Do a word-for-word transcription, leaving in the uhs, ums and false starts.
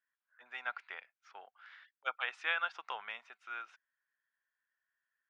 全然いなくて、そう。やっぱ エスアイ の人と面接